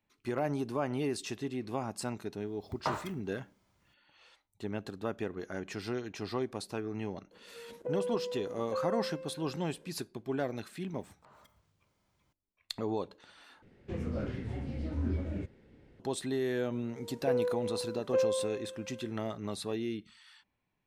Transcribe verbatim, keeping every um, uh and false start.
Пираньи два, Нерез четыре и два. Оценка, это его худший фильм, да? Диаметр два первый, а чужой, чужой поставил не он. Ну, слушайте, хороший послужной список популярных фильмов. Вот. После «Титаника» он сосредоточился исключительно на своей